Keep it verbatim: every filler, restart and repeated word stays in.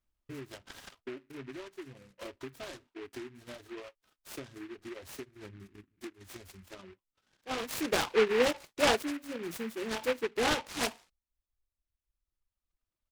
因为讲我我比较这种呃不太，我觉得应该说算是一个比较鲜明的女女女性形象了。嗯，是的，我觉得比较精致的女性形象就是不要太